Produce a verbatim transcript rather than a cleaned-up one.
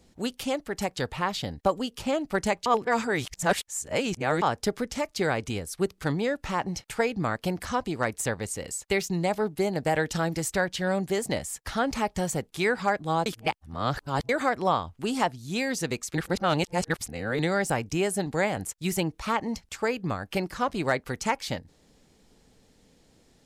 We can't protect your passion, but we can protect to protect your ideas with premier patent, trademark, and copyright services. There's never been a better time to start your own business. Contact us at Gearhart Law. Gearhart Law. We have years of experience on entrepreneurs' ideas and brands using patent, trademark, and copyright protection.